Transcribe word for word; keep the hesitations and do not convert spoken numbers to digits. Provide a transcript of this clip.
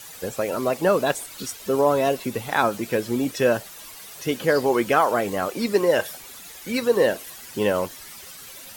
And it's like, I'm like, no, that's just the wrong attitude to have, because we need to take care of what we got right now. Even if, even if, you know,